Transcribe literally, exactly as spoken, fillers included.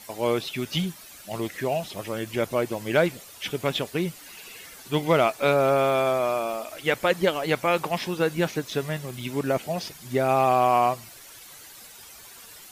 Alors, euh, Scotty, en l'occurrence, j'en ai déjà parlé dans mes lives, je serais pas surpris. Donc voilà, il euh, n'y a pas dire, il a pas grand chose à dire cette semaine au niveau de la France. Il y a